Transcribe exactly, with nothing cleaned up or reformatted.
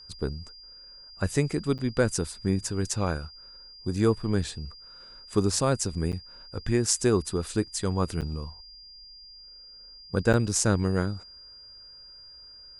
husband, I think it would be better for me to retire, with your permission, for the sight of me appears still to afflict your mother-in-law. Madame de Saint-Méran.